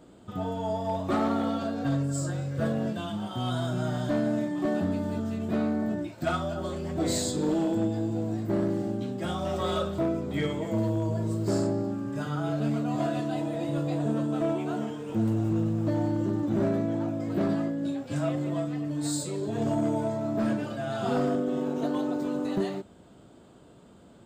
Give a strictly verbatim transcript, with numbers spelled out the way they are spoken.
mo alat sa tanan, ikaw ang puso, ikaw ang Diyos, galing mo. Ikaw ang puso,